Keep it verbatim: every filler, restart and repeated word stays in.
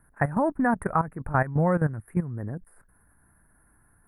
I hope not to occupy more than a few minutes.